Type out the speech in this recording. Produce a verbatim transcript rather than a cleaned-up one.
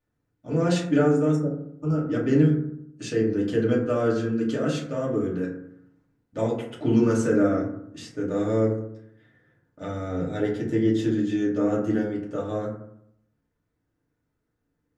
Ama aşk biraz daha sana, ya benim şeyimde kelime dağarcığımdaki aşk daha böyle daha tutkulu mesela, işte daha e, harekete geçirici, daha dinamik, daha